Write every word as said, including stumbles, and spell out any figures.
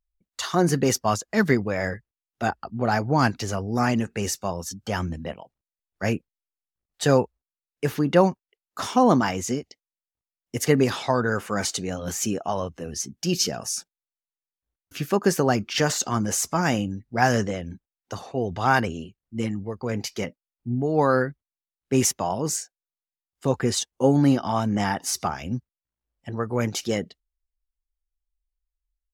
tons of baseballs everywhere, but what I want is a line of baseballs down the middle, right? So if we don't columnize it, it's going to be harder for us to be able to see all of those details. If you focus the light just on the spine rather than the whole body, then we're going to get more baseballs focused only on that spine, and we're going to get